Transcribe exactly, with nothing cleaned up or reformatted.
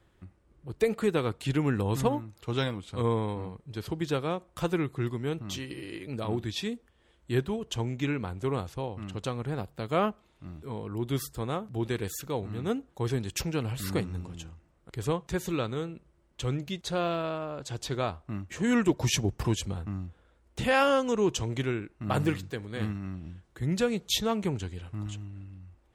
뭐 탱크에다가 기름을 넣어서 음, 저장해 놓죠. 어, 음. 이제 소비자가 카드를 긁으면 음. 찍 나오듯이 얘도 전기를 만들어놔서 음. 저장을 해놨다가 음. 어, 로드스터나 모델 S가 오면은 음. 거기서 이제 충전을 할 수가 음. 있는 거죠. 그래서 테슬라는 전기차 자체가 음. 효율도 구십오 퍼센트지만 음. 태양으로 전기를 음. 만들기 때문에 음. 굉장히 친환경적이라는 음. 거죠.